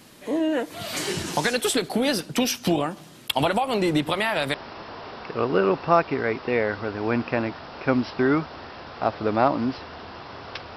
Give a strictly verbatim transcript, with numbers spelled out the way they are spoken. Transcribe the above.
On connaît tous le quiz touche pour un. On va aller voir une des, des premières. Got a little pocket right there where the wind kind of comes through off of the mountains.